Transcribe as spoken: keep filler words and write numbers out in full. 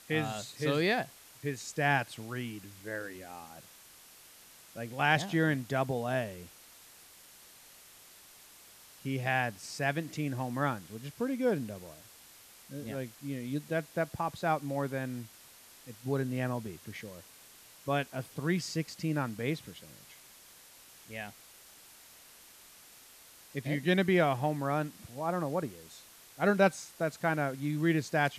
His, uh, his so yeah, his stats read very odd. Like last yeah. year in Double A, he had seventeen home runs, which is pretty good in Double A. Yeah. Like you know, you, that that pops out more than it would in the M L B for sure. But a three sixteen on base percentage. Yeah. If you're going to be a home run, well, I don't know what he is. I don't. That's that's kind of you read his stats.